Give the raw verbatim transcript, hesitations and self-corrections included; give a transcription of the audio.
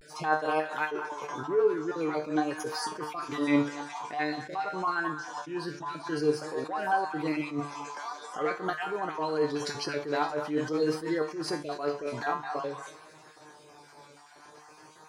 Have that. I really, really recommend it. It's a super fun game. And bottom line, Music Monsters is a one hell of a game. I recommend everyone of all ages to check it out. If you enjoyed this video, please hit that like button down below.